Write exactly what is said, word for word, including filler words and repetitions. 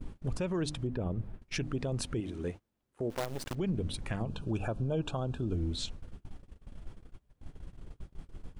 Whatever is to be done should be done speedily, for by Mister Wyndham's account we have no time to lose.